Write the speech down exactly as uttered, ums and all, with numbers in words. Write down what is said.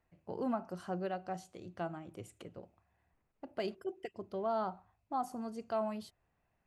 こう、うまくはぐらかしていかないですけど、やっぱ行くってことは、まあその時間を一緒